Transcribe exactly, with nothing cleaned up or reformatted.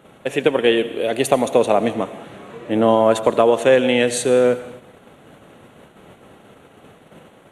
Decirte porque aquí estamos todos a la misma. Y no es portavoz él, ni es... Eh...